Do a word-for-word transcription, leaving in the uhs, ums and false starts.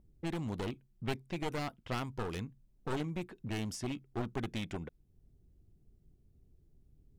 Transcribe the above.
ആയിരം മുതൽ വ്യക്തിഗത ട്രാംപോളിൻ ഒളിമ്പിക് ഗെയിംസിൽ ഉൾപ്പെടുത്തിയിട്ടുണ്ട്.